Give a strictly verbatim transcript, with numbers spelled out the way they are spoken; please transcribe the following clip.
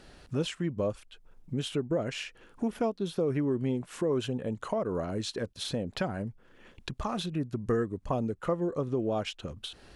Thus rebuffed, Mister Brush, who felt as though he were being frozen and cauterized at the same time, deposited the berg upon the cover of the washtubs.